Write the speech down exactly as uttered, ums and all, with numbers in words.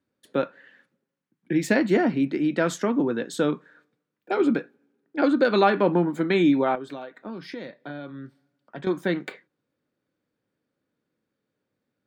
But he said, yeah, he he does struggle with it. So that was a bit that was a bit of a light bulb moment for me, where I was like, oh shit, um, I don't think